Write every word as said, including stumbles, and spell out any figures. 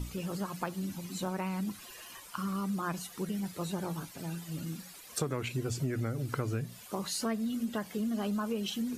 v jeho západním obzorem a Mars bude nepozorovatelný. Co další vesmírné úkazy? Posledním takým zajímavějším